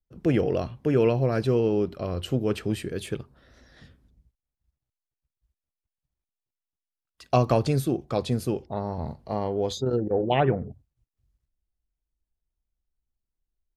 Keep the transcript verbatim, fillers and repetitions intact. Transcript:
不游了，不游了，后来就呃出国求学去了。啊、搞竞速，搞竞速啊啊、我是有蛙泳。